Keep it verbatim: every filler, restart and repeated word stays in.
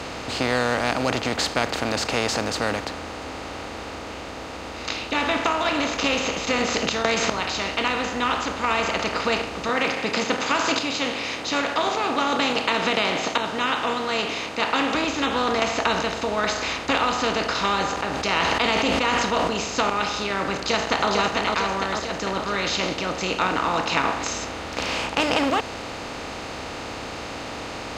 here? Uh, what did you expect from this case and this verdict? Yeah, I've been following this case since jury selection, and I was not surprised at the quick verdict because the prosecution showed overwhelming evidence of not only the unreasonableness of the force, but also the cause of death. And I think that's what we saw here with just the eleven hours of deliberation, guilty on all counts. And, and what